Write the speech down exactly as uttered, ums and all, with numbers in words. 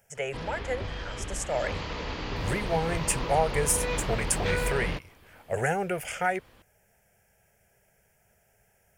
Dave Martin has the story. Rewind to August twenty twenty-three. A round of high